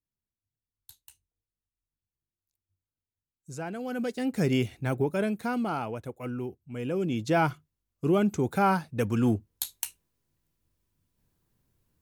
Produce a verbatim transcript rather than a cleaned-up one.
Zanen wani baƙin kare na ƙoƙarin kama wata ƙwallo mai launi ja, ruwan toka da bulu.